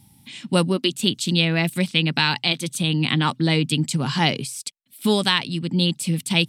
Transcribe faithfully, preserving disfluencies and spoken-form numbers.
where we'll be teaching you everything about editing and uploading to a host. For that, you would need to have taken